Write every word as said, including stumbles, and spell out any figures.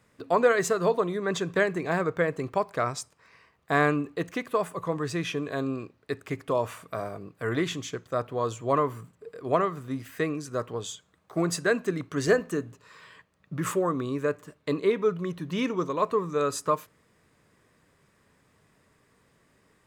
On there, I said, hold on, you mentioned parenting. I have a parenting podcast. And it kicked off a conversation, and it kicked off um, a relationship that was one of one of the things that was coincidentally presented before me that enabled me to deal with a lot of the stuff